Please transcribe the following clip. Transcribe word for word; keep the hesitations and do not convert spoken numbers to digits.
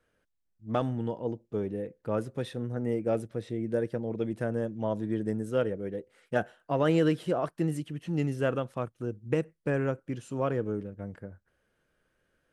Ben bunu alıp böyle Gazi Paşa'nın, hani Gazi Paşa'ya giderken orada bir tane mavi bir deniz var ya böyle. Ya Alanya'daki Akdeniz'deki bütün denizlerden farklı bepberrak bir su var ya böyle kanka.